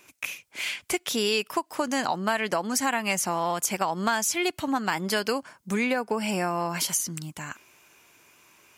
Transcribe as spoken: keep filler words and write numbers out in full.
특히 코코는 엄마를 너무 사랑해서 제가 엄마 슬리퍼만 만져도 물려고 해요 하셨습니다.